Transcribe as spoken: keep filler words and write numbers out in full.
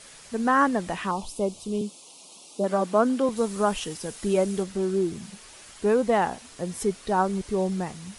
The man of the house said to me, "There are bundles of rushes at the end of the room. Go there and sit down with your men.